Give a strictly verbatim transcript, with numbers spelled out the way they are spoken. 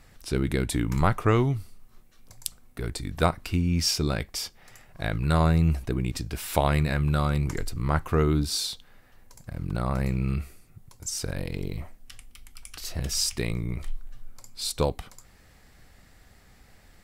So we go to macro, go to that key, select M nine, then we need to define M nine, we go to macros, M nine, let's say testing stop.